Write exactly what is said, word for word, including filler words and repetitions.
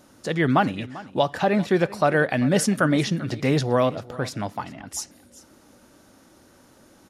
of your money while cutting through the clutter and misinformation in today's world of personal finance.